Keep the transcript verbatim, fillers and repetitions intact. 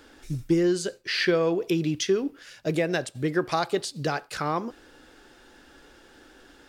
Biz Show eighty-two. Again, that's bigger pockets dot com.